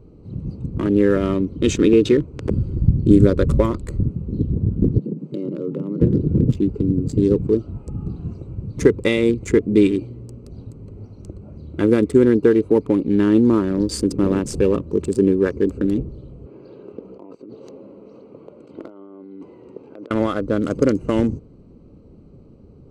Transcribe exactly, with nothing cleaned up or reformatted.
On your um, instrument gauge here, you've got the clock and odometer, which you can see hopefully. Trip A, trip B. I've gotten two hundred thirty-four point nine miles since my last fill up, which is a new record for me. Awesome. Um, I've done a lot. I've done. I put in foam